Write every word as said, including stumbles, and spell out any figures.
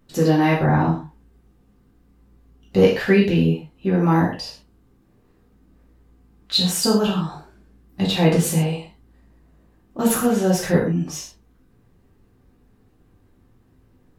Lifted an eyebrow. Bit creepy, he remarked. Just a little, I tried to say. Let's close those curtains.